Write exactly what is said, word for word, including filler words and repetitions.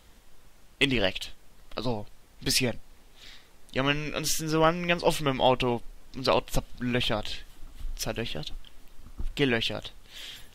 Indirekt. Also, ein bisschen. Die haben uns so ganz offen mit dem Auto, unser Auto zerlöchert. Zerlöchert? Gelöchert.